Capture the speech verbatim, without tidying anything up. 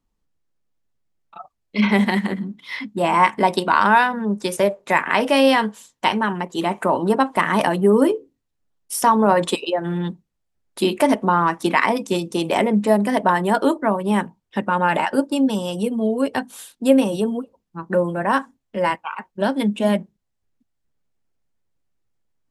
Dạ, là chị bỏ chị sẽ trải cái um, cải mầm mà chị đã trộn với bắp cải ở dưới. Xong rồi chị um, chị cái thịt bò chị rải chị chị để lên trên. Cái thịt bò nhớ ướp rồi nha. Thịt bò mà đã ướp với mè với muối ơ, với mè với muối ngọt đường rồi đó là rải một lớp lên trên.